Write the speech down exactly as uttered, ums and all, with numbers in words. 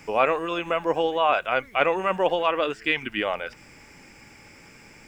Well, I don't really remember a whole lot. I I don't remember a whole lot about this game, to be honest.